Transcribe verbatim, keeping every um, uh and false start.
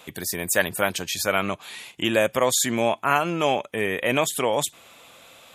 I presidenziali in Francia ci saranno il prossimo anno. Eh, è nostro ospite